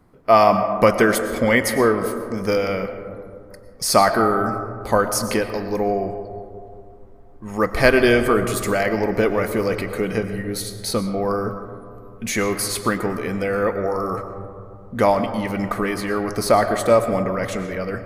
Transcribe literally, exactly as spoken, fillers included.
Um, but there's points where the soccer parts get a little repetitive or just drag a little bit, where I feel like it could have used some more jokes sprinkled in there or gone even crazier with the soccer stuff, one direction or the other.